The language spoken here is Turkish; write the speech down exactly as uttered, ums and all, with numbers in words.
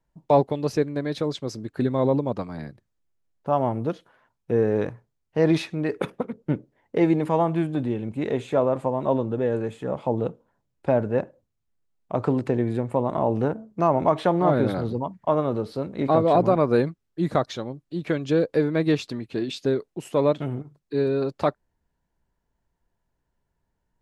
Balkonda serinlemeye çalışmasın. Bir klima alalım adama yani. Tamamdır. Ee, Harry şimdi evini falan düzdü diyelim ki. Eşyalar falan alındı. Beyaz eşya, halı, perde, akıllı televizyon falan aldı. Tamam. Akşam ne Aynen yapıyorsun o abi. zaman? Adana'dasın. İlk Abi akşamın. Adana'dayım. İlk akşamım. İlk önce evime geçtim ilk. İşte ustalar Hı hı. e, tak